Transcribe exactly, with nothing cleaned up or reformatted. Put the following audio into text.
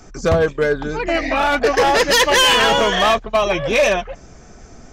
Sorry, brethren. Look at Malcolm out. Malcolm out like, yeah.